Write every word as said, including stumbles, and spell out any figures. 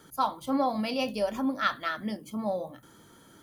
สองชั่วโมงไม่เรียกเยอะถ้ามึงอาบน้ำหนึ่งชั่วโมงอะ